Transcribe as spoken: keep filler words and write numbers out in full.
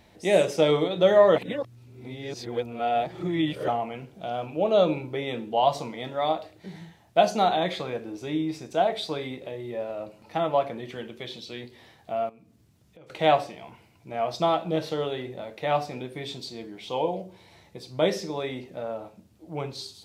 Yeah, so there are interviews with uh, Hui Shaman. Um, one of them being blossom end rot. That's not actually a disease. It's actually a uh, kind of like a nutrient deficiency um, of calcium. Now, it's not necessarily a calcium deficiency of your soil. It's basically uh, when